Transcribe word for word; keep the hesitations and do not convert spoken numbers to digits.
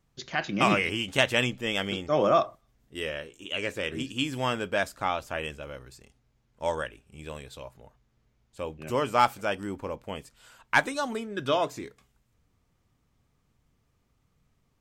just catching anything. Oh, yeah, he can catch anything. I mean, just throw it up. Yeah, like I said, he, he's one of the best college tight ends I've ever seen already. He's only a sophomore. So, yeah. Georgia's offense, I agree, will put up points. I think I'm leading the dogs here.